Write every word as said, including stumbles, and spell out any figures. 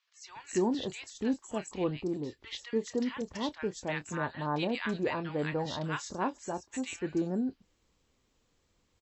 Funktion ist stets das Grunddelikt. Bestimmte Tatbestandsmerkmale, die die Anwendung eines Strafsatzes bedingen,